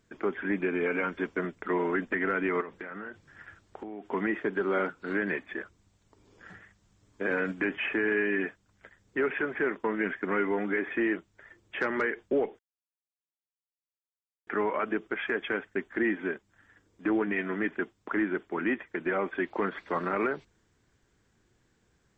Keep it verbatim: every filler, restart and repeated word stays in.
toți liderii Alianței pentru Integrare Europeană cu Comisia de la Veneția. Deci, eu sunt ferm convins că noi vom găsi cea mai optimă pentru a depăși această criză, de unii numită criză politică, de alții constituțională,